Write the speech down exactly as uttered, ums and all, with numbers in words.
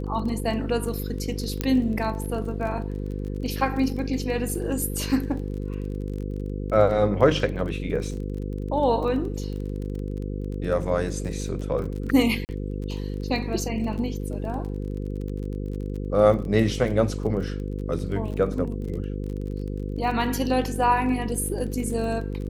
auch nicht sein. Oder so frittierte Spinnen gab es da sogar. Ich frage mich wirklich, wer das ist. ähm, Heuschrecken habe ich gegessen. Oh, und? Ja, war jetzt nicht so toll. Nee, schmeckt wahrscheinlich nach nichts, oder? Ähm, nee, die schmecken ganz komisch. Also wirklich oh, ganz, ganz komisch. Ja, manche Leute sagen ja, dass diese